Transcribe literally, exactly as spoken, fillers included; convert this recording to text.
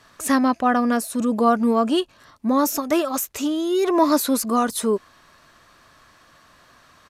कक्षामा पढाउन सुरु गर्नुअघि म सधैँ अस्थिर महसुस गर्छु।